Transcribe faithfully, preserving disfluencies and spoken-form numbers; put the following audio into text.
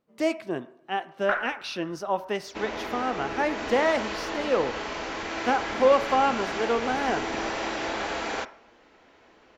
indignant at the actions of this rich farmer. How dare he steal that poor farmer's little lamb?